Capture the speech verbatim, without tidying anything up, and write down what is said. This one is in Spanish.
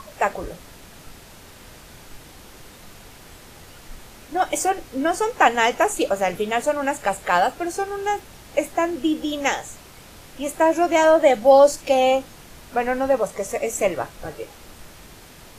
obstáculos. No, son, no son tan altas, sí, o sea, al final son unas cascadas, pero son unas, están divinas. Y estás rodeado de bosque, bueno, no de bosque, es, es selva, más bien.